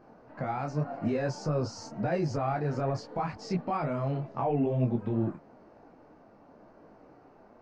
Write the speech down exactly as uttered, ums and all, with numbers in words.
casa, e essas dez áreas elas participarão ao longo do